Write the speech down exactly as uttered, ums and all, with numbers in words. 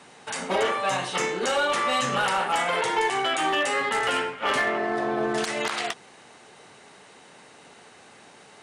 Old-fashioned love in my heart.